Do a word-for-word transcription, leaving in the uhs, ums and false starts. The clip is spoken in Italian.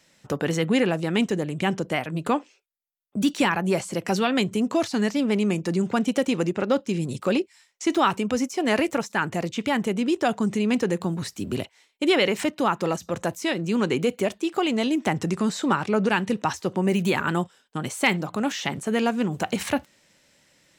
per eseguire l'avviamento dell'impianto termico, dichiara di essere casualmente in corso nel rinvenimento di un quantitativo di prodotti vinicoli situati in posizione retrostante al recipiente adibito al contenimento del combustibile e di aver effettuato l'asportazione di uno dei detti articoli nell'intento di consumarlo durante il pasto pomeridiano, non essendo a conoscenza dell'avvenuta effrazione.